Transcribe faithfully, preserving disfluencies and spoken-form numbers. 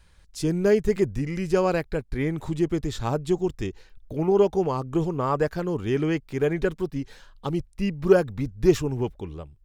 চেন্নাই থেকে দিল্লি যাওয়ার একটা ট্রেন খুঁজে পেতে সাহায্য করতে কোনওরকম আগ্রহ না দেখানো রেলওয়ে কেরানিটার প্রতি আমি তীব্র এক বিদ্বেষ অনুভব করলাম।